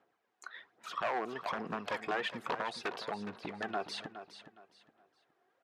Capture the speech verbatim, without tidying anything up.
Frauen konnten unter gleichen Voraussetzungen wie Männer ziehen.